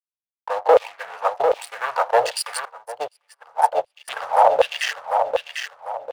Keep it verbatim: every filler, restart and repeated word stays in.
Této organizace přišly také československý